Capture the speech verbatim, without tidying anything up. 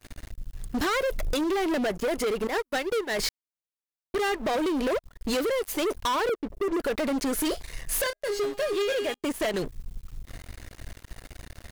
భారత్ ఇంగ్లాండ్ల మధ్య జరిగిన one day match Virat bowling లో యువరాజ్ సింగ్ ఆరు వికెట్లు కొట్టడం చూసి సంతోషంతో ఎగిరి గంతేశాను.